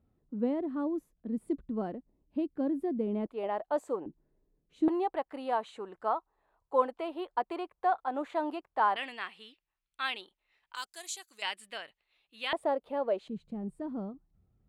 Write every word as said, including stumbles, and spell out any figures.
warehouse रिसिप्टवर हे कर्ज देण्यात येणार असून शून्य प्रक्रिया शुल्क, कोणतेही अतिरिक्त अनुषंगिक तारण नाही आणि आकर्षक व्याजदर यासारख्या वैशिष्ट्यांसह